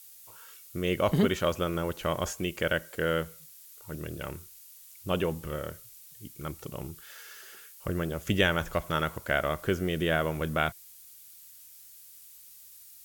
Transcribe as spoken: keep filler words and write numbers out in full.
még akkor uh-huh. is az lenne, hogyha a sneakerek, hogy mondjam, nagyobb, nem tudom, hogy mondjam, figyelmet kapnának akár a közmédiában, vagy bár